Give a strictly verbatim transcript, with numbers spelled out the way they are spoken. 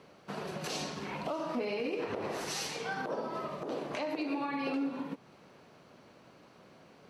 Okay. Every morning,